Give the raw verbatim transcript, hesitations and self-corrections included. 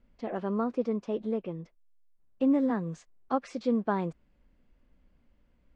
of a multidentate ligand. In the lungs, oxygen binds